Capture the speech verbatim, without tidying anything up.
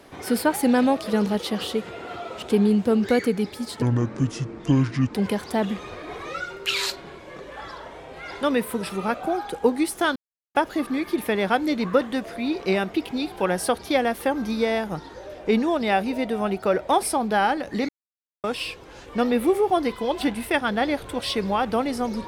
Ce soir, c'est maman qui viendra te chercher. Je t'ai mis une pomme-pote et des pitchs dans ma petite poche de ton cartable. Non mais faut que je vous raconte, Augustin n'a pas prévenu qu'il fallait ramener des bottes de pluie et un pique-nique pour la sortie à la ferme d'hier. Et nous, on est arrivés devant l'école en sandales, les mains en poche. Non mais vous vous rendez compte, j'ai dû faire un aller-retour chez moi dans les embouteillages.